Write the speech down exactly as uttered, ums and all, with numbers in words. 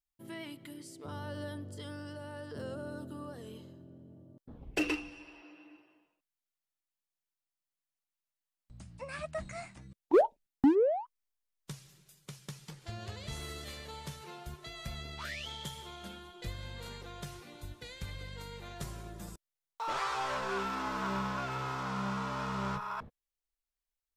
Fake a smile until I look away. Naruto-kun.